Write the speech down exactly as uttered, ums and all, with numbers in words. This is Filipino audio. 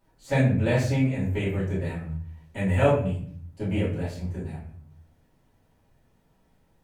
Send blessing and favor to them, and help me to be a blessing to them.